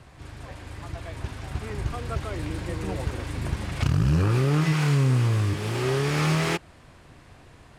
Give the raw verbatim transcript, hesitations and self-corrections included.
甲高い抜けるのが